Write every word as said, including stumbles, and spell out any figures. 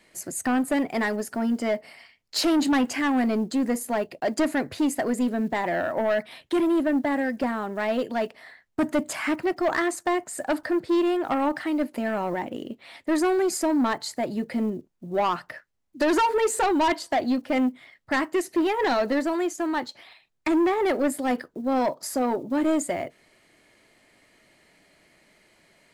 Wisconsin, and I was going to change my talent and do this like a different piece that was even better, or get an even better gown, right? Like, but the technical aspects of competing are all kind of there already. There's only so much that you can walk. There's only so much that you can practice piano. There's only so much. And then it was like, well, so what is it?